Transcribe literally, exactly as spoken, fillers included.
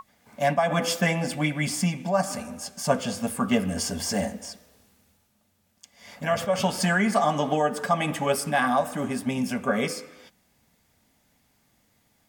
and by which things we receive blessings, such as the forgiveness of sins. In our special series on the Lord's coming to us now through his means of grace,